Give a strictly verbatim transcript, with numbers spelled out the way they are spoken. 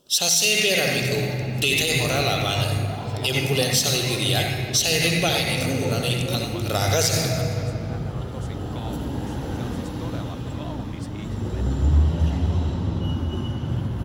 सासे बेरामिखौ दैथायहरालाबानो ambulance सालायगिरिया siren बाहायनायखौ नुनानै आं रागा जोंदोंमोन।